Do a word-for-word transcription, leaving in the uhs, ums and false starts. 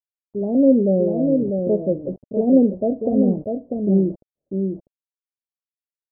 Lánilo, profesor, lánilo, persona, persona, y, y